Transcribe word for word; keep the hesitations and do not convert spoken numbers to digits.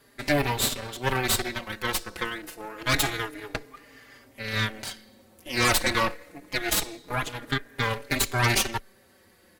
to do this, I was literally sitting at my desk preparing for an exit interview, and he asked me to give me some words of uh, inspiration